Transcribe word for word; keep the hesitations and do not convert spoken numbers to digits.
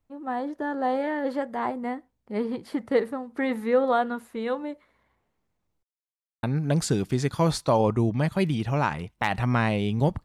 E mais da Leia Jedi, né? Que a gente teve um preview lá no filme. นั้นหนังสือ Physical Store ดูไม่ค่อยดีเท่าไหร่แต่ทำไมงบ